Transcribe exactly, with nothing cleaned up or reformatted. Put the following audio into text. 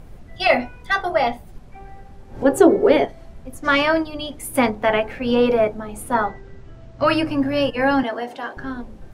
Here, have a whiff. What's a whiff? It's my own unique scent that I created myself. Or you can create your own at whiff dot com.